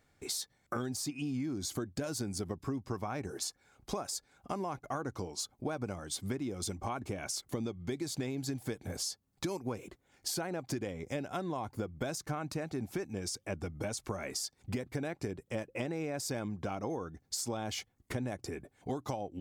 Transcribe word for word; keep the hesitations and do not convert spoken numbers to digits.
Earn C E Us for dozens of approved providers. Plus, unlock articles, webinars, videos, and podcasts from the biggest names in fitness. Don't wait. Sign up today and unlock the best content in fitness at the best price. Get connected at nasm.org slash connected or call